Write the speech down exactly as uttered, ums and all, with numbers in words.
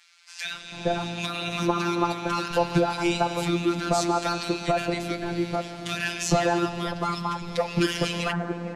Barang siapa mampu